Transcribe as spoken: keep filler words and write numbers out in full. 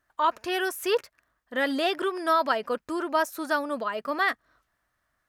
अप्ठेरो seat र legroom नभएको tour बस सुझाउनुभएकोमा